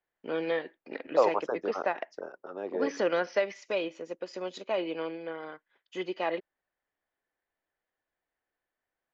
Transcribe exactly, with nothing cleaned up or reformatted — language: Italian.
Non lo Oh, sai ma che poi senti, ma questa cioè, non è che questo è uno safe space, se possiamo cercare di non giudicare